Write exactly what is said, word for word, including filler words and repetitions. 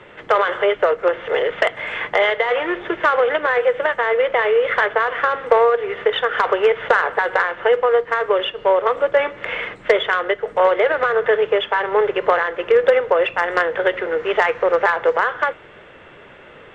دامنه‌های زاگرس میرسه. در این تو سواحل مرکزی و غربی دریای خزر هم با ریزش هوای سرد از ارزهای بالاتر بارش باران رو داریم. سه‌شنبه تو قالب مناطق کشورمون دیگه بارندگی رو داریم، بارش برای مناطق جنوبی رگبار و رعد و برق هست.